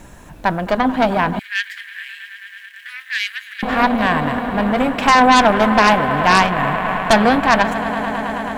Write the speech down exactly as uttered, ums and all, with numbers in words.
แต่มันก็ต้องพยายามพลาดงานอ่ะมันไม่ได้แค่ว่าเราเล่นได้หรือไม่ได้นะแต่เรื่องการรักษา